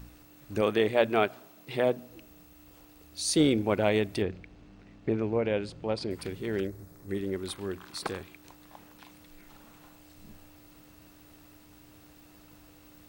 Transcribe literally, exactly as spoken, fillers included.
though they had not had seen what I had did. May the Lord add his blessing to the hearing, reading of his word this day.